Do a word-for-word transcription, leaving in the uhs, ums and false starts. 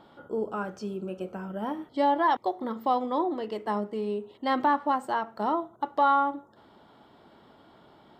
u ở gì mấy cái tàu đó do ra cúc nằng phong nó mấy cái tàu thì nam ba hoa sạp có apong